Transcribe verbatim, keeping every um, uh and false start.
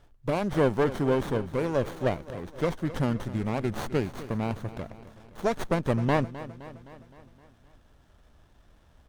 Banjo virtuoso Bela Fleck has just returned to the United States from Africa. Fleck spent a month